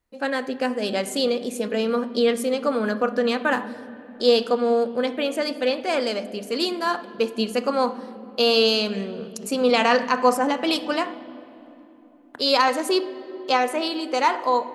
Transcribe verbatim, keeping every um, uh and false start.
fanáticas de ir al cine y siempre vimos ir al cine como una oportunidad para, eh, como una experiencia diferente de vestirse linda, vestirse como eh, similar a, a cosas de la película y a veces sí, y a veces ir literal o